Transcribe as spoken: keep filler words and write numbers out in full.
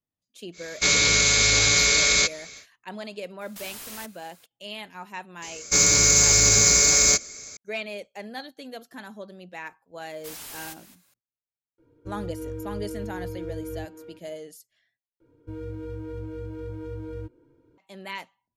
cheaper. Here. I'm going to get more bang for my buck, and I'll have my, my granted, another thing that was kind of holding me back was um, long distance. Long distance honestly really sucks because in that